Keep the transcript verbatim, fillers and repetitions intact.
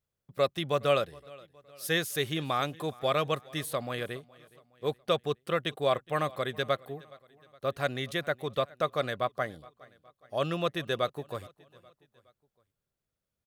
ପ୍ରତିବଦଳରେ, ସେ ସେହି ମାଆଙ୍କୁ ପରବର୍ତ୍ତୀ ସମୟରେ ଉକ୍ତ ପୁତ୍ରଟିକୁ ଅର୍ପଣ କରିଦେବାକୁ ତଥା ନିଜେ ତାକୁ ଦତ୍ତକ ନେବାପାଇଁ ଅନୁମତି ଦେବାକୁ କହି ।